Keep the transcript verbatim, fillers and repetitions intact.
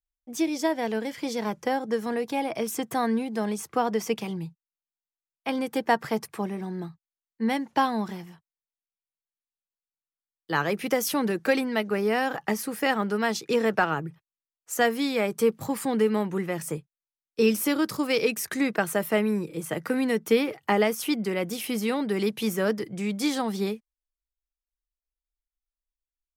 dirigea vers le réfrigérateur devant lequel elle se tint nue dans l'espoir de se calmer. Elle n'était pas prête pour le lendemain, même pas en rêve. La réputation de Colin McGuire a souffert un dommage irréparable. Sa vie a été profondément bouleversée. Et il s'est retrouvé exclu par sa famille et sa communauté à la suite de la diffusion de l'épisode du dix janvier